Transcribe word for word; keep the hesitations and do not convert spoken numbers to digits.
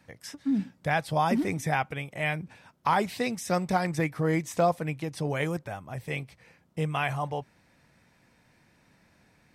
That's why mm-hmm. things happening. And I think sometimes they create stuff and it gets away with them. I think in my humble